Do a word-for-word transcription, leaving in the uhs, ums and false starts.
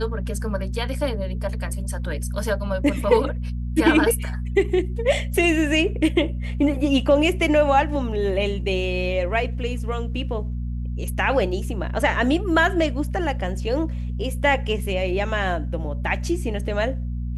porque es como de ya deja de dedicarle canciones a tu ex. O sea, como de por favor, ya Sí, basta. sí, sí, sí. Y, y con este nuevo álbum, el de Right Place, Wrong People, está buenísima. O sea, a mí más me gusta la canción esta que se llama Tomotachi, si no estoy mal.